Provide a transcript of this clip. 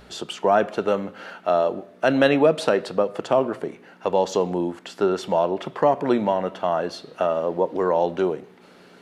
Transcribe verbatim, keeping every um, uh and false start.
subscribe to them, uh, and many websites about photography have also moved to this model to properly monetize uh, what we're all doing.